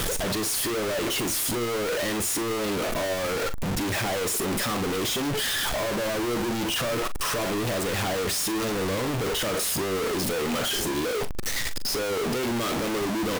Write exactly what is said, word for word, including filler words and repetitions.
I just feel like his floor and ceiling are the highest in combination, although I will believe Chark probably has a higher ceiling alone, but Chark's floor is very much as low. So David Montgomery, we don't